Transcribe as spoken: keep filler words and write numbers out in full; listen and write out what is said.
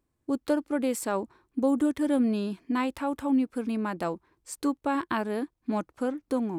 उत्तर प्रदेशआव बौद्ध धोरोमनि नायथाव थावनिफोरनि मादाव स्तुपा आरो मठफोर दङ।